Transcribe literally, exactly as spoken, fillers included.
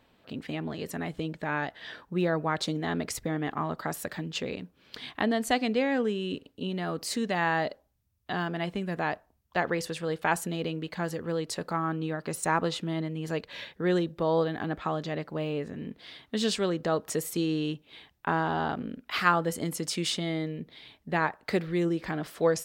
families. And I think that we are watching them experiment all across the country. And then secondarily, you know, to that, um, and I think that that that race was really fascinating because it really took on New York establishment in these like really bold and unapologetic ways. And it was just really dope to see um, how this institution that could really kind of force